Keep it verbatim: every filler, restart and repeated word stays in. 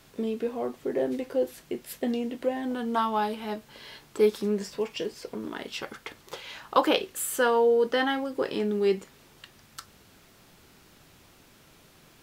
maybe hard for them because it's an indie brand, and now I have taken the swatches on my shirt. Okay, so then I will go in with